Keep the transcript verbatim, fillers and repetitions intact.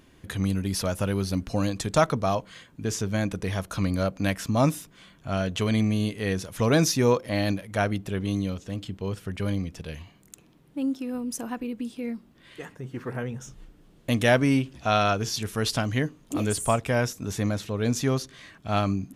community. So I thought it was important to talk about this event that they have coming up next month. Uh, joining me is Florencio and Gaby Treviño. Thank you both for joining me today. Thank you. I'm so happy to be here. Yeah, thank you for having us. And Gaby, uh, this is your first time here yes. on this podcast, the same as Florencio's. Um,